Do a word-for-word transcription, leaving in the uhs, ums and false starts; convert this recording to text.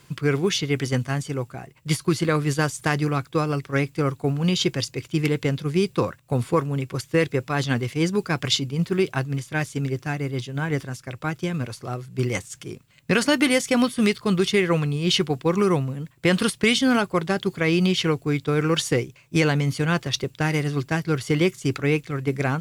pârvuși și reprezentanții locali. Discuțiile au vizat stadiul actual al proiectelor comune și perspectivele pentru viitor, conform unei postări pe pagina de Facebook a președintelui Administrației Militare Regionale Transcarpatia, Miroslav Bilecki. Miroslav Bilecki a mulțumit conducerii României și poporului român pentru sprijinul acordat Ucrainei și locuitorilor săi. El a menționat așteptarea rezultatelor selecției proiectelor de grant